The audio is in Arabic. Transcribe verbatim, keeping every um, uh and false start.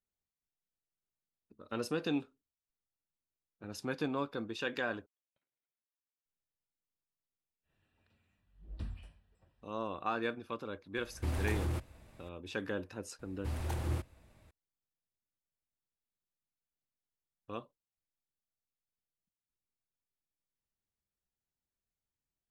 انا سمعت ان انا سمعت ان هو كان بيشجع ال- اه قعد يا ابني فتره كبيره في اسكندريه. آه بيشجع الاتحاد السكندري. اه